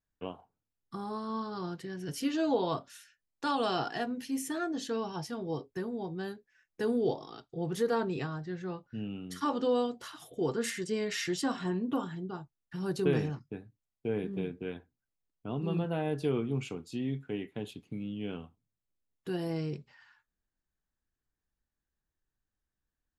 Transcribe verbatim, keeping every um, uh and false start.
了。哦，这样子。其实我到了 m p 三的时候，好像我等我们等我，我不知道你啊，就是说，嗯，差不多它火的时间时效很短很短，然后就没了。对对对对嗯对，然后慢慢嗯，大家就用手机可以开始听音乐了。对，